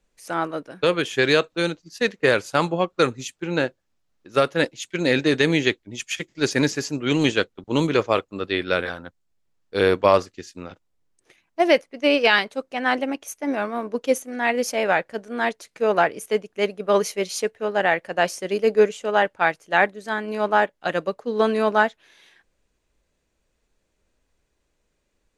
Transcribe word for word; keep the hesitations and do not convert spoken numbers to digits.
sağladı. Tabii şeriatla yönetilseydik eğer sen bu hakların hiçbirine zaten hiçbirini elde edemeyecektin. Hiçbir şekilde senin sesin duyulmayacaktı. Bunun bile farkında değiller yani e, bazı kesimler. Evet, bir de yani çok genellemek istemiyorum ama bu kesimlerde şey var. Kadınlar çıkıyorlar, istedikleri gibi alışveriş yapıyorlar, arkadaşlarıyla görüşüyorlar, partiler düzenliyorlar, araba kullanıyorlar.